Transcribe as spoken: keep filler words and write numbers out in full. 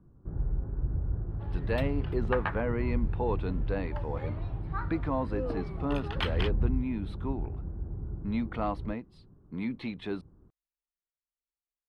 Today is a very important day for him because it's his first day at the new school. New classmates, new teachers,